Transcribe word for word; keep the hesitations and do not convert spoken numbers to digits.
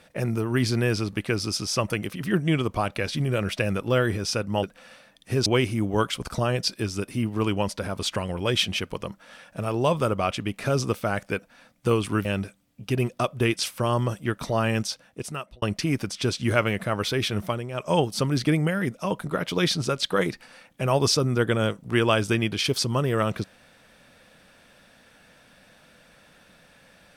And the reason is, is because this is something, if, if you're new to the podcast, you need to understand that Larry has said multiple his way he works with clients is that he really wants to have a strong relationship with them. And I love that about you because of the fact that those and getting updates from your clients, it's not pulling teeth. It's just you having a conversation and finding out, oh, somebody's getting married. Oh, congratulations. That's great. And all of a sudden they're going to realize they need to shift some money around because